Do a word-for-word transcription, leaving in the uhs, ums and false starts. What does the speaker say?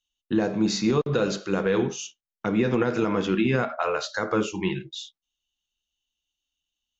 L'admissió dels plebeus havia donat la majoria a les capes humils.